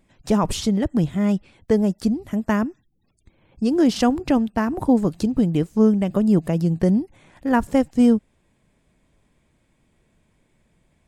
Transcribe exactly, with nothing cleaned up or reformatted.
cho học sinh lớp mười hai từ ngày chín tháng tám. Những người sống trong tám khu vực chính quyền địa phương đang có nhiều ca dương tính là Fairfield,